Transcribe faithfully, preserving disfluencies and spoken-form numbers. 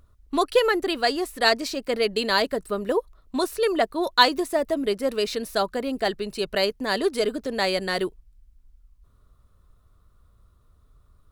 ముఖ్యమంత్రి వైఎస్ రాజశేఖరరెడ్డి నాయకత్వంలో ముస్లింలకు ఐదు శాతం రిజర్వేషన్ సౌకర్యం కల్పించే ప్రయత్నాలు జరుగుతున్నాయన్నారు.